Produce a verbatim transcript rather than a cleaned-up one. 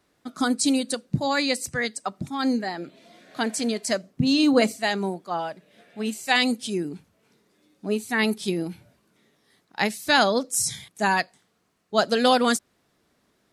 Continue to pour your Spirit upon them. Continue to be with them, oh God. We thank you. We thank you. I felt that what the Lord wants